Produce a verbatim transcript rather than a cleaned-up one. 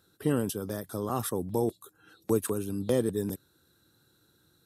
appearance of that colossal bulk which was embedded in the